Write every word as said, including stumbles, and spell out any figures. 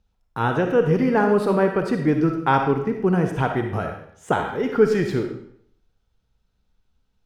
आज त धेरै लामो समयपछि विद्युत आपूर्ति पुनः स्थापित भयो। साह्रै खुसी छु।